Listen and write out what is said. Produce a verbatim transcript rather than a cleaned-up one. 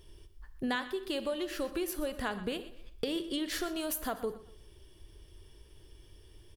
নাকি কেবলই শোপিস হয়ে থাকবে এই ঈর্ষণীয় স্থাপত্য?